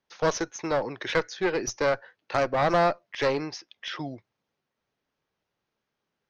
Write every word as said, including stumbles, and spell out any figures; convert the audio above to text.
Vorsitzender und Geschäftsführer ist der Taiwaner James Zhu.